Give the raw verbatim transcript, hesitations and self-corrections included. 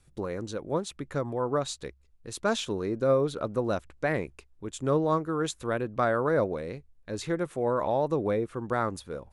blends at once become more rustic, especially those of the left bank, which no longer is threaded by a railway, as heretofore all the way from Brownsville.